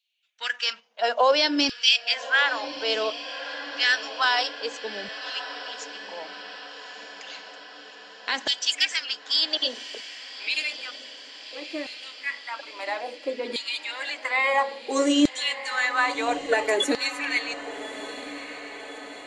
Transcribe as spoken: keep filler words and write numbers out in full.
Porque eh, obviamente es raro, pero ya Dubái es como muy turístico. Hasta chicas en bikini. Miren, yo la primera vez que yo llegué, yo literal era Houdini en Nueva York, la canción esa de Little.